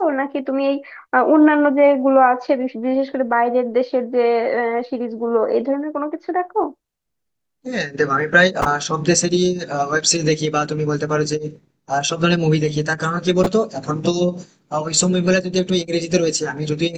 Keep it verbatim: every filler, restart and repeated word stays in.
নাকি তুমি এই আহ, অন্যান্য যেগুলো আছে বিশ- বিশেষ করে বাইরের দেশের যে সিরিজ গুলো এই ধরনের কোনো কিছু দেখো? হ্যাঁ দেখো, আমি প্রায় আহ, সব দেশেরই ওয়েব সিরিজ দেখি, বা তুমি বলতে পারো যে আহ, সব ধরনের মুভি দেখি। তার কারণ কি বলতো, এখন তো আহ, ওই সব মুভিগুলো যদি একটু ইংরেজিতে রয়েছে, আমি যদিও